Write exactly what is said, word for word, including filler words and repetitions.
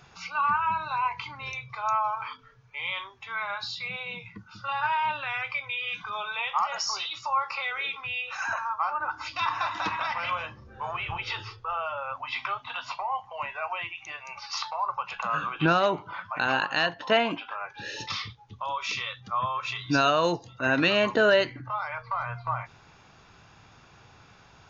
Fly like an eagle into the sea. Fly like an eagle, let Honestly, the C four carry me. I wanna fly. Wait, wait. Well, we we should uh we should go to the spawn point. That way he can spawn a bunch of times. We no, just, like, uh, at the tank. Oh shit! Oh shit! You no, let me into it. Fine, that's fine. That's fine.